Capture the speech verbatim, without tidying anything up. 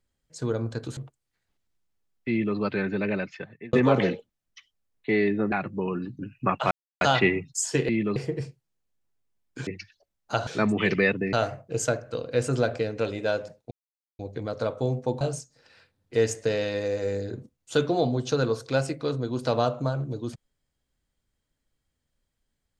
Seguramente tú sabes. Y los Guardianes de la Galaxia. Es Los de Marvel, Guardianes. que es donde Árbol, Ah, Mapache, sí. y los, Ah, la Mujer Verde. ah, exacto. Esa es la que en realidad como que me atrapó un poco más. Este, soy como mucho de los clásicos. Me gusta Batman, me gusta